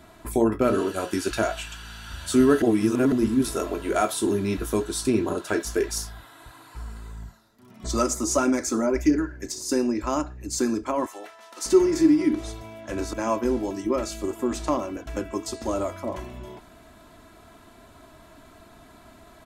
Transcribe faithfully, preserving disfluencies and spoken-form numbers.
performed better without these attached. So we recommend you only use them when you absolutely need to focus steam on a tight space. So that's the Cymax Eradicator. It's insanely hot, insanely powerful, but still easy to use, and is now available in the U S for the first time at Bed Book Supply dot com.